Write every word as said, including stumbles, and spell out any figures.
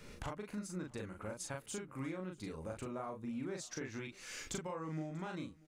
Republicans and the Democrats have to agree on a deal that will allow the U S Treasury to borrow more money.